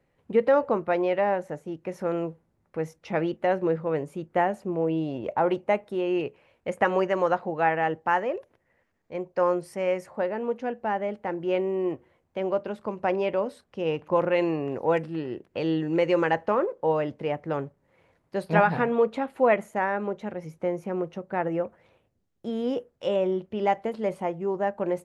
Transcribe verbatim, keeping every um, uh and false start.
Yo tengo compañeras así que son pues chavitas, muy jovencitas, muy... Ahorita aquí está muy de moda jugar al pádel, entonces juegan mucho al pádel. También tengo otros compañeros que corren o el, el medio maratón o el triatlón. Entonces trabajan Ajá. mucha fuerza, mucha resistencia, mucho cardio y el pilates les ayuda con